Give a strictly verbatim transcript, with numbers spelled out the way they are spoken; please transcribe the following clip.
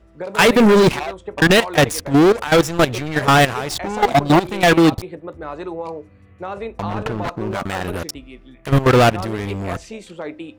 I didn't really have internet at school. I was in like junior high and high school, and the only thing I really got mad at us. And we weren't allowed to do it anymore.